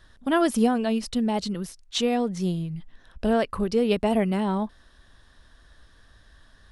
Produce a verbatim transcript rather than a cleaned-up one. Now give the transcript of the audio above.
When I was young, I used to imagine it was Geraldine, but I like Cordelia better now.